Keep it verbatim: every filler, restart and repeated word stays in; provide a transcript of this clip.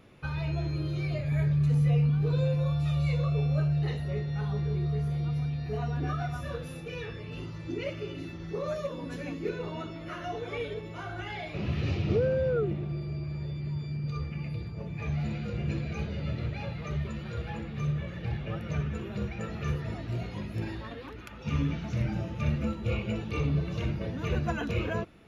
I'm here to say boo to you as they proudly present the not so scary Mickey's Boo to You Halloween Parade. Woo! No sé con la altura.